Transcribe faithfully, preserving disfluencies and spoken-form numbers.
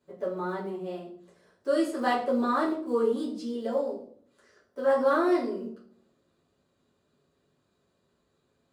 वर्तमान है, तो इस वर्तमान को ही जी लो। तो भगवान